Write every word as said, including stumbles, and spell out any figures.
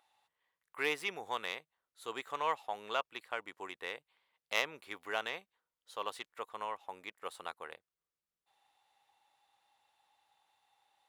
Crazy মোহনে ছবিখনৰ সংলাপ লিখাৰ বিপৰীতে এম. ঘিব্ৰানে চলচ্চিত্ৰখনৰ সংগীত ৰচনা কৰে।